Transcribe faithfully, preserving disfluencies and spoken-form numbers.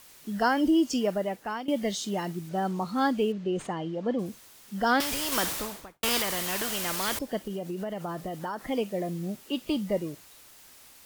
ಗಾಂಧೀಜಿಯವರ ಕಾರ್ಯದರ್ಶಿಯಾಗಿದ್ದ ಮಹಾದೇವ್ ದೇಸಾಯಿಯವರು ಗಾಂಧಿ ಮತ್ತು ಪಟೇಲರ ನಡುವಿನ ಮಾತುಕತೆಯ ವಿವರವಾದ ದಾಖಲೆಗಳನ್ನು ಇಟ್ಟಿದ್ದರು.